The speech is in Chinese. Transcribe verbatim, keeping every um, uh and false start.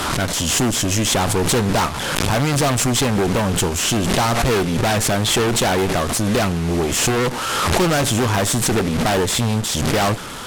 那指数持续下波震荡，盘面上出现轮动的走势，搭配礼拜三休假也导致量能萎缩。柜买指数还是这个礼拜的新兴指标。